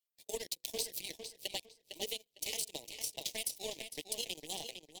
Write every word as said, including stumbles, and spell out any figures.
in order to persevere in my living testimony of transforming, redeeming love.